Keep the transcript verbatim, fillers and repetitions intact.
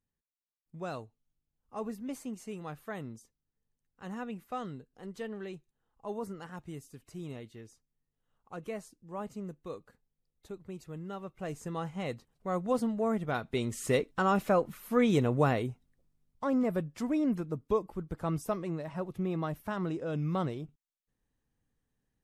Well, I was missing seeing my friends and having fun, and generally I wasn't the happiest of teenagers. I guess writing the book took me to another place in my head where I wasn't worried about being sick, and I felt free in a way. I never dreamed that the book would become something that helped me and my family earn money.